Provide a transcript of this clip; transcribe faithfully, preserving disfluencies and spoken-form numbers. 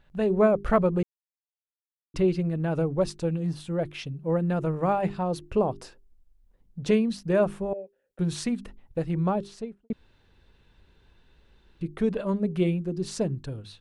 They were probably meditating another Western insurrection or another Rye House plot. James therefore conceived that he might safely he could only gain the dissenters.